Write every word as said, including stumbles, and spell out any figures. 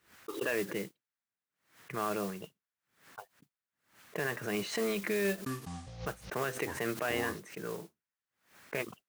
調べて回ろうみたいな。でもなんかその一緒に行く、まあ、友達というか先輩なんですけど、